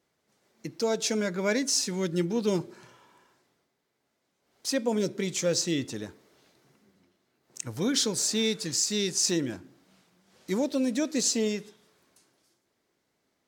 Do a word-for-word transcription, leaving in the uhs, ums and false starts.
И то, о чем я говорить сегодня буду, все помнят притчу о сеятеле. Вышел сеятель сеять семя. И вот он идет и сеет.